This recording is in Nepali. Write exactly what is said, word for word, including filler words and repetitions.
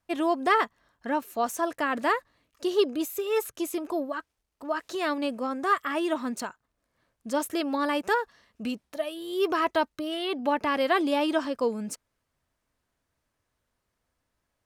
रोप्दा र फसल काट्दा केही विशेष किसिमको वाकवाकी आउने गन्ध आइरहन्छ जसले मलाई त भित्रैबाट पेट बटारेर ल्याइरहेको हुन्छ।